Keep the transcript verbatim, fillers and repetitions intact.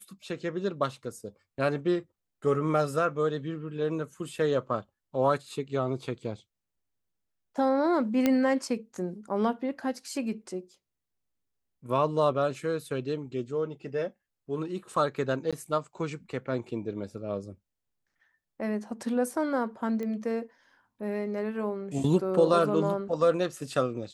tutup çekebilir başkası. Yani bir görünmezler böyle birbirlerine full şey yapar. O ayçiçek yağını çeker. Tamam ama birinden çektin. Allah bilir kaç kişi gidecek. Vallahi ben şöyle söyleyeyim. Gece on ikide bunu ilk fark eden esnaf koşup kepenk indirmesi lazım. Evet, hatırlasana pandemide e, neler Ulluk olmuştu o polar, lolluk zaman. poların hepsi çalınır.